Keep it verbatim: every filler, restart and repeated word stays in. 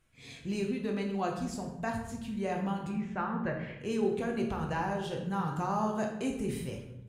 Les rues de Maniwaki sont particulièrement glissantes et aucun épandage n'a encore été fait.